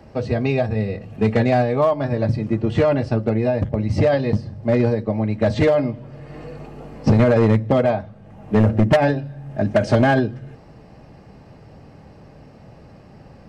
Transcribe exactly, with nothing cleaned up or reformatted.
y amigas de, de Cañada de Gómez, de las instituciones, autoridades policiales, medios de comunicación, señora directora del hospital, al personal